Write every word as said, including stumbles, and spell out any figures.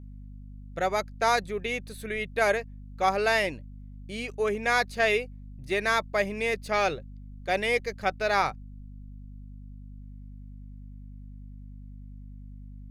प्रवक्ता Judith Sluiter कहलनि, ई ओहिना छै जेना पहिने छल, कनेक खतरा।